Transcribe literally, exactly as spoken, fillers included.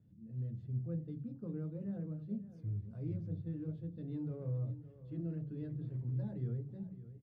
en el cincuenta y pico creo que era, algo así. Sí, ahí empecé yo sé, teniendo, siendo un estudiante secundario, ¿viste?